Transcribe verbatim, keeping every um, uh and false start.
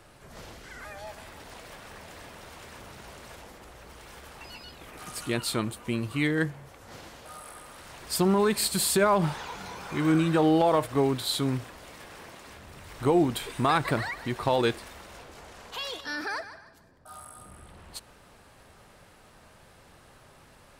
Let's get something here. Some relics to sell. We will need a lot of gold soon. Gold, maca, you call it. Hey, uh-huh.